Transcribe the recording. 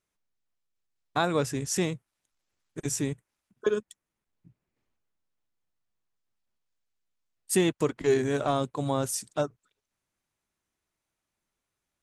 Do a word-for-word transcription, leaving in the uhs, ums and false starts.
Algo así, sí, sí, sí. Pero sí, porque ah, como así,